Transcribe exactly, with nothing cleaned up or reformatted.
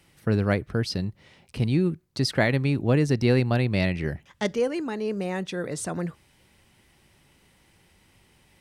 for the right person. Can you describe to me, what is a daily money manager? A daily money manager is someone who